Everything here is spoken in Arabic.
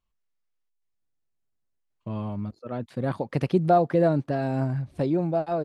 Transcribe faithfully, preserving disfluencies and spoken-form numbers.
اه، مزرعة فراخ وكتاكيت بقى وكده، وانت فيوم بقى